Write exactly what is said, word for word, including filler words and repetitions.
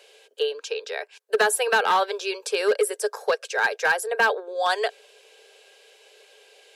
game changer. The best thing about Olive and June, too, is it's a quick dry. It dries in about one